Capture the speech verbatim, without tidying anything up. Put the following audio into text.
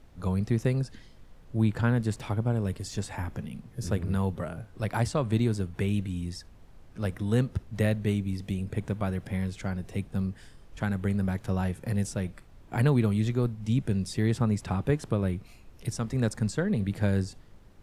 going through things, we kind of just talk about it like it's just happening. It's mm-hmm. like, no, bruh. Like, I saw videos of babies, like limp, dead babies being picked up by their parents, trying to take them, trying to bring them back to life. And it's like, I know we don't usually go deep and serious on these topics, but like, it's something that's concerning because